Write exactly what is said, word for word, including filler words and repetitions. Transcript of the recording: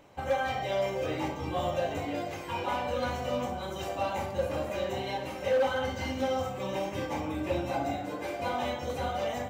Eu ando de novo com o pico no encantamento. Lamento, lamento.